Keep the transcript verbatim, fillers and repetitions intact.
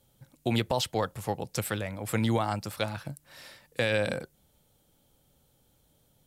om je paspoort bijvoorbeeld te verlengen of een nieuwe aan te vragen. Uh,